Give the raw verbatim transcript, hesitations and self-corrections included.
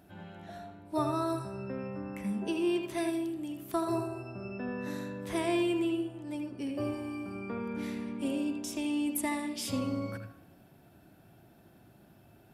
我可以陪你疯，陪你淋雨，一起在星空。